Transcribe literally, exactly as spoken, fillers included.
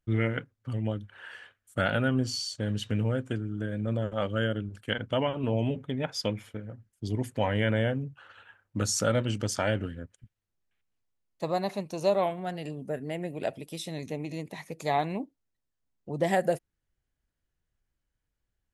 لا برمجة. فأنا مش مش من هواة ال- إن أنا أغير الك... طبعا هو ممكن يحصل في في ظروف معينة يعني، بس أنا مش بسعى له يعني. طب انا في انتظار عموما البرنامج والابليكيشن الجميل اللي انت حكيت لي عنه، وده هدف